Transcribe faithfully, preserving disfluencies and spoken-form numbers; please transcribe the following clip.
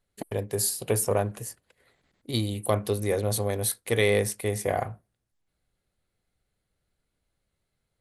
diferentes restaurantes? ¿Y cuántos días más o menos crees que sea?